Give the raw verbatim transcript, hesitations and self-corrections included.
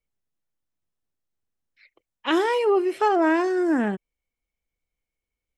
Ah, eu ouvi falar.